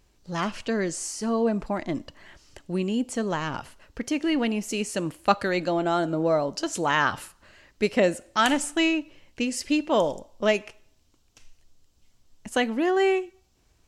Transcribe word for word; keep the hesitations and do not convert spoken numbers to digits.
Laughter is so important. We need to laugh, particularly when you see some fuckery going on in the world. Just laugh. Because honestly, these people, like, it's like, really?